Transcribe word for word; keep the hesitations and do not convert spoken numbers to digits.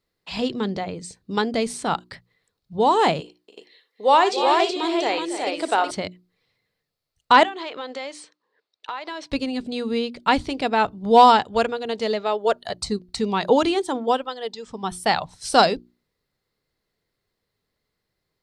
hate Mondays. Mondays suck. Why? Why do you Why hate Mondays? Hate Mondays? Think about it. I don't hate Mondays. I know it's beginning of new week. I think about what what am I going to deliver what uh, to to my audience and what am I going to do for myself. So